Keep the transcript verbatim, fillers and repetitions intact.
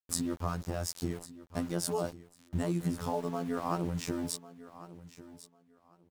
to your podcast queue. And guess what? Now you can call them on your auto insurance.